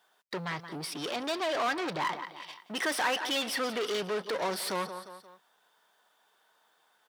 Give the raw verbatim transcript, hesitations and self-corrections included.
to Matthew C. And then I honor that because our kids will be able to also